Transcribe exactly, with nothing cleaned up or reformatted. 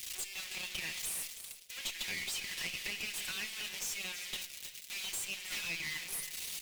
It's nobody gets much tires here. I, I guess I would have assumed when I seen the tires